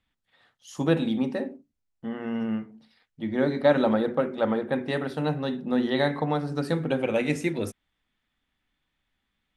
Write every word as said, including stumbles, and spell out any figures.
Súper límite. Mm, yo creo que, claro, la mayor, par- la mayor cantidad de personas no, no llegan como a esa situación, pero es verdad que sí, pues